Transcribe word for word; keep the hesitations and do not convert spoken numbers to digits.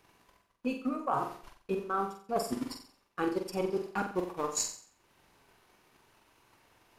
He grew up in Mount Pleasant and attended Applecross